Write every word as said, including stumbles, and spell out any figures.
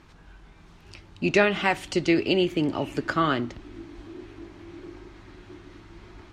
You don't have to do anything of the kind.